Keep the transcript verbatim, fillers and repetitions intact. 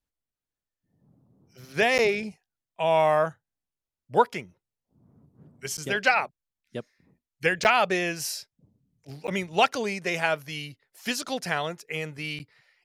They are working. This is yep. their job. Yep. Their job is, I mean, luckily they have the physical talent and the